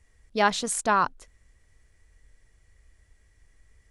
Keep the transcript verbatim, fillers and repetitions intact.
Yasha stopped.